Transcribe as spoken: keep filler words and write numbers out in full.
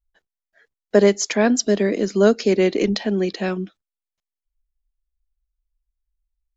But its transmitter is located in Tenleytown.